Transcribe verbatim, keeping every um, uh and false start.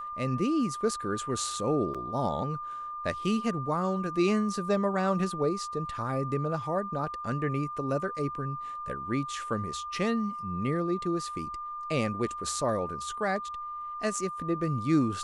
and these whiskers were so long that he had wound the ends of them around his waist and tied them in a hard knot underneath the leather apron that reached from his chin nearly to his feet, and which was soiled and scratched, as if it had been used